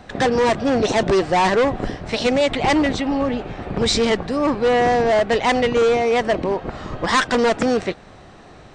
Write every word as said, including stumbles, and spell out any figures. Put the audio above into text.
المواطنين اللي يحبوا يتظاهروا في حماية الأمن الجمهوري، مش يهدوه بالأمن اللي يضربوا، وحق المواطنين في